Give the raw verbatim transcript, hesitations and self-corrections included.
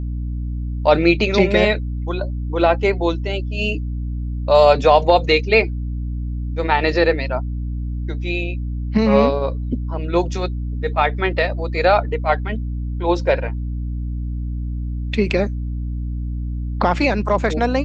और meeting room में बुला, बुला के बोलते हैं कि जॉब वॉब देख ले, जो मैनेजर है मेरा, क्योंकि आ, हम लोग जो डिपार्टमेंट है वो तेरा डिपार्टमेंट क्लोज कर रहे हैं। ठीक है, काफी अनप्रोफेशनल नहीं?